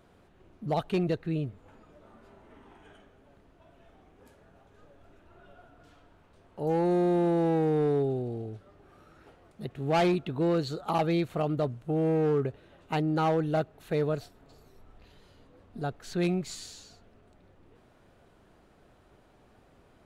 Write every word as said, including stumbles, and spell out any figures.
blocking the queen. Oh, that white goes away from the board, and now luck favors, luck swings.